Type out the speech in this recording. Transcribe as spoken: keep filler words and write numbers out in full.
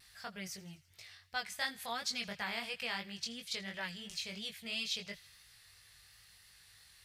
खबरें सुनिए। पाकिस्तान फौज ने बताया है कि आर्मी चीफ जनरल राहील शरीफ ने शिद्दत